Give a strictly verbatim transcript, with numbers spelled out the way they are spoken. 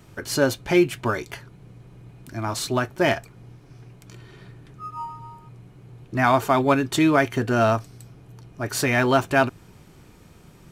it says page break, and I'll select that. Now if I wanted to, I could uh, like say I left out